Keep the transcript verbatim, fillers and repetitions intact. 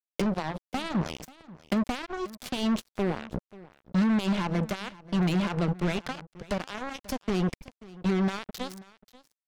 involve families, and families change form. You may have a death, you may have a breakup, but I like to think you're not just